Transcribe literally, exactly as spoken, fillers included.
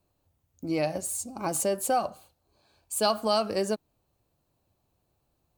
Yes, I said self. Self-love is a